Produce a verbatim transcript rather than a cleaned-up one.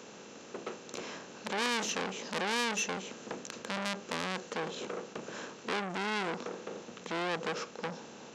Рыжий, рыжий, конопатый, убил дедушку.